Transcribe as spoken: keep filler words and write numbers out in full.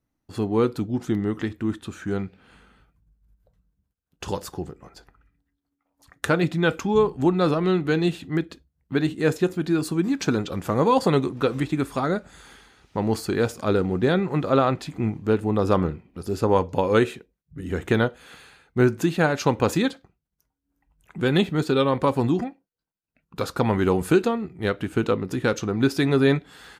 the World so gut wie möglich durchzuführen, trotz Covid neunzehn. Kann ich die Naturwunder sammeln, wenn ich mit, wenn ich erst jetzt mit dieser Souvenir-Challenge anfange? Aber auch so eine wichtige Frage. Man muss zuerst alle modernen und alle antiken Weltwunder sammeln. Das ist aber bei euch, wie ich euch kenne, mit Sicherheit schon passiert. Wenn nicht, müsst ihr da noch ein paar von suchen. Das kann man wiederum filtern. Ihr habt die Filter mit Sicherheit schon im Listing gesehen.